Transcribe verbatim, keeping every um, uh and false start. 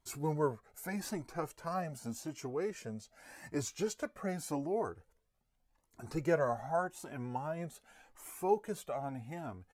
So when we're facing tough times and situations, it's just to praise the Lord and to get our hearts and minds focused on Him